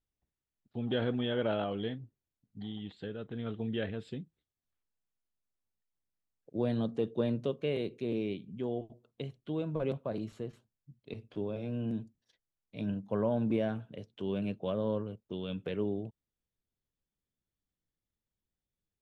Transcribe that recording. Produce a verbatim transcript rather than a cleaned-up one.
Fue un viaje muy agradable. ¿Y usted ha tenido algún viaje así? Bueno, te cuento que, que yo estuve en varios países. Estuve en, en Colombia, estuve en Ecuador, estuve en Perú.